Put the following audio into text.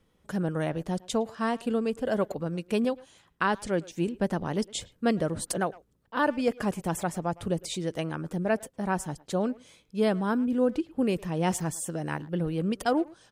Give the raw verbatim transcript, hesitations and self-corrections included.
ከመኖሪያ ቤታቸው ሀያ ኪሎ ሜትር ርቆ በሚገኘው አትሮጅቪል በተባለች መንደር ውስጥ ነው። አርብ የካቲት አስራ ሰባት ሁለት ሺህ ዘጠኝ ዓ.ም ራሳቸውን የማሚሎዲ ሁኔታ ያሳስበናል ብለው የሚጠሩ